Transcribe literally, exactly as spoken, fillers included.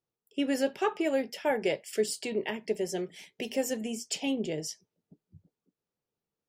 He was a popular target for student activism because of these changes.